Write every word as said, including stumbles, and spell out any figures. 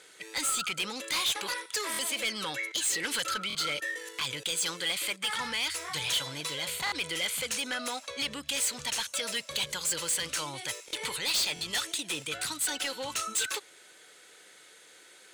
ainsi que des montages pour tous vos événements et selon votre budget. À l'occasion de la fête des grands-mères, de la journée de la femme et de la fête des mamans, les bouquets sont à partir de quatorze euros cinquante. Et pour l'achat d'une orchidée des trente-cinq euros, dix pour cent